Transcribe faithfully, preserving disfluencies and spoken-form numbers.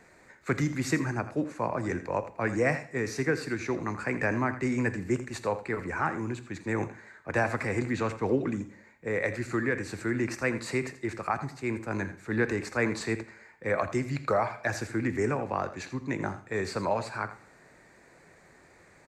fordi vi simpelthen har brug for at hjælpe op. Og ja, sikkerhedssituationen omkring Danmark, det er en af de vigtigste opgaver, vi har i Udenrigspolitisk Nævn, og derfor kan jeg heldigvis også berolige, at vi følger det selvfølgelig ekstremt tæt. Efterretningstjenesterne følger det ekstremt tæt, og det vi gør, er selvfølgelig velovervejede beslutninger, som også har